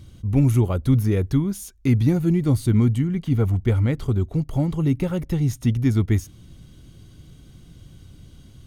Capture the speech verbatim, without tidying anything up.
Bonjour à toutes et à tous et bienvenue dans ce module qui va vous permettre de comprendre les caractéristiques des O P C.